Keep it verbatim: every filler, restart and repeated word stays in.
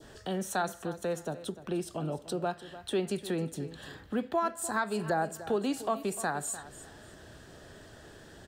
End S A R S protest that took place on October twenty twenty. Reports have it that police officers